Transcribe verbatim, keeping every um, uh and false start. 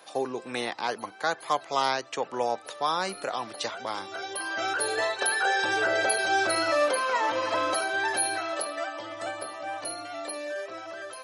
ហូលលោកអ្នកអាចបង្កើតផលផ្លែជាប់លាប់ថ្វាយព្រះអង្គម្ចាស់បាន